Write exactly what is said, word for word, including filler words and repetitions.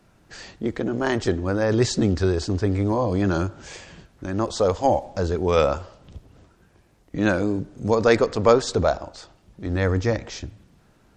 You can imagine when they're listening to this and thinking, oh, you know, they're not so hot, as it were. You know, what have they got to boast about in their rejection?